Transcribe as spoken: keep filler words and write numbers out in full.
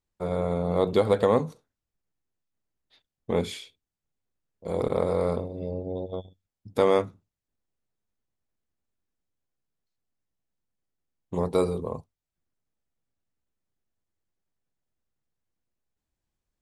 آه، أدي واحدة كمان. ماشي. آه... تمام. معتزل اه.